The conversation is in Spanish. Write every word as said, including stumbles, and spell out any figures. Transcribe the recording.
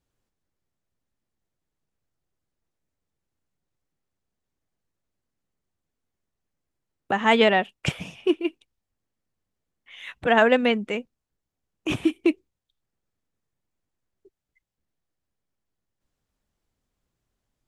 Vas a llorar. Probablemente.